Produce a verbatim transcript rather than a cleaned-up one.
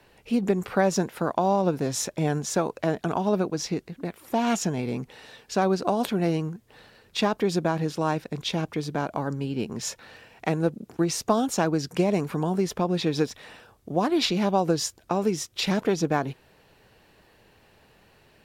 He had been present for all of this, and so and, and all of it was fascinating. So I was alternating chapters about his life and chapters about our meetings. And the response I was getting from all these publishers is, why does she have all those all these chapters about